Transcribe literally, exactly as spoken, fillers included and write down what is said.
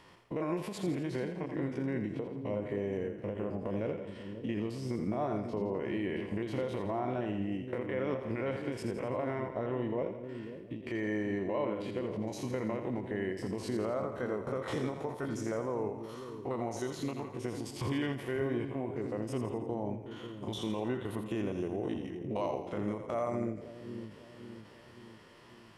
Bueno, no fue su ¿eh? Prácticamente me invitó para que, para que lo acompañara. Y entonces, nada, entonces, y cumplió historia de su hermana y creo que era la primera vez que celebraban algo igual. Y que, wow, la chica lo tomó súper mal, como que se puso a llorar, pero creo que no por felicidad o, o emoción, sino porque se asustó bien feo y es como que también se enojó con, con su novio, que fue quien la llevó y, wow, terminó tan